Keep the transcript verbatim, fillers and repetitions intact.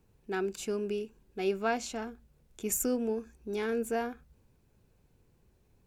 Namchumbi, Naivasha, Kisumu, Nyanza,